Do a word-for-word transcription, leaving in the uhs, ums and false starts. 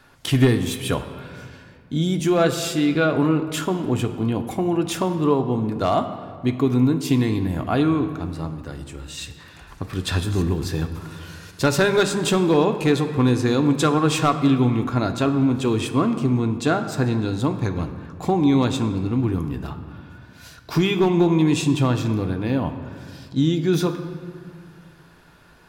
기대해 주십시오. 이주아 씨가 오늘 처음 오셨군요. 콩으로 처음 들어봅니다. 믿고 듣는 진행이네요. 아유, 감사합니다. 이주아 씨. 앞으로 자주 놀러 오세요. 자, 사연과 신청곡 계속 보내세요. 문자번호 샵 일공육일, 짧은 문자 오십 원, 긴 문자 사진 전송 백 원, 콩 이용하시는 분들은 무료입니다. 구이공공님이 신청하신 노래네요. 이규석